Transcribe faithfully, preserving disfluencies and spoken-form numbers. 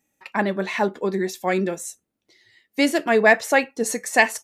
and it will help others find us. Visit my website, the success